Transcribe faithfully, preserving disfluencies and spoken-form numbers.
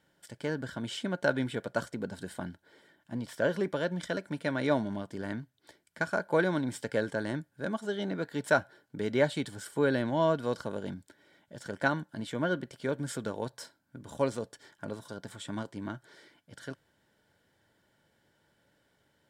מסתכלת ב-חמישים הטאבים שפתחתי בדפדפן. אני אצטרך להיפרד מחלק מכם היום, אמרתי להם. ככה כל יום אני מסתכלת עליהם, והם מחזירים לי בקריצה, בידיעה שהתווספו אליהם עוד ועוד חברים. את חלקם אני שומרת בתיקיות מסודרות, ובכל זאת, אני לא זוכרת איפה שמרתי מה, את חלקם...